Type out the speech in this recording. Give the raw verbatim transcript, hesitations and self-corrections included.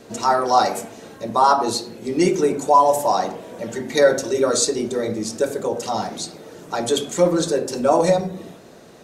entire life, and Bob is uniquely qualified and prepared to lead our city during these difficult times. I'm just privileged to know him